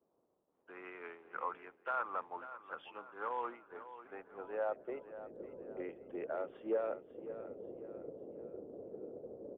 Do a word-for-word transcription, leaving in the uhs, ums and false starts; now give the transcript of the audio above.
de orientar la movilización de hoy, del gremio de A T E, este, hacia, hacia